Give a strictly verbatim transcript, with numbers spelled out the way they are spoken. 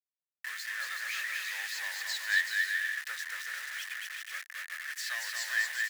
Whereas the other machine is all solid state. It doesn't have registers, but it's solid state.